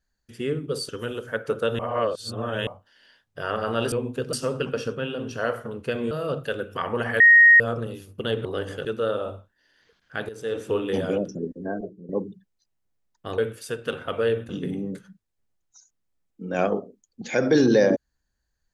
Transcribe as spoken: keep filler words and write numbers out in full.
كتير، بس بشاميل في حتة تانية آه، صناعي. يعني أنا لسه يوم كده سواك البشاميل مش عارف من كام يوم، آه، كانت معمولة حلوة. يعني ربنا يبارك، الله يخليك كده، حاجة زي الفل ربنا يعني. يخليها لك يا رب. عليك في ست الحبايب اللي مم. نعم. بتحب